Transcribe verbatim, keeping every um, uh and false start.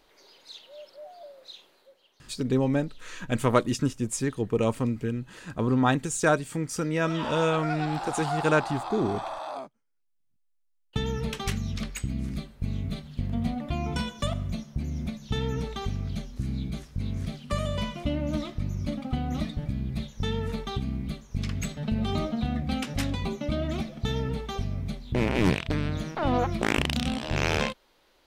In dem Moment, einfach weil ich nicht die Zielgruppe davon bin. Aber du meintest ja, die funktionieren ähm, tatsächlich relativ gut.